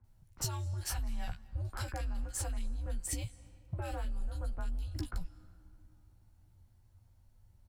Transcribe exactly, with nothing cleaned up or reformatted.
정 मोसानाया मुखागोनां मोसानायनि मोनसे बारा नुनो मोनबाङै रोखोम।